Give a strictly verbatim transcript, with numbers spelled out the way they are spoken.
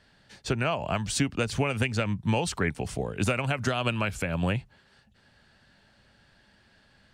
So no, I'm super. That's one of the things I'm most grateful for is I don't have drama in my family.